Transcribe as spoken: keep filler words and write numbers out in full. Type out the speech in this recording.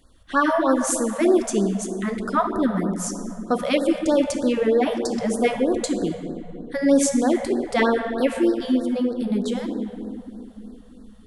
How are the civilities and compliments of every day to be related as they ought to be, unless noted down every evening in a journal?